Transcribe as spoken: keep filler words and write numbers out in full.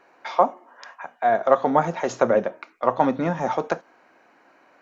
آه، رقم واحد هيستبعدك، رقم اتنين هيحطك